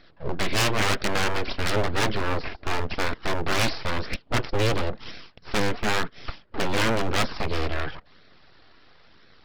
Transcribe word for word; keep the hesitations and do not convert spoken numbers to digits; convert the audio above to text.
behavioral economics for individuals um, to embrace this. What's needed? So for the young investigator,